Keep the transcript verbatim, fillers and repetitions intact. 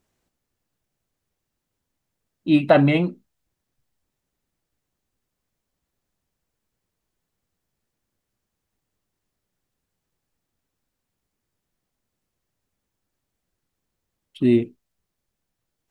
Y también, sí,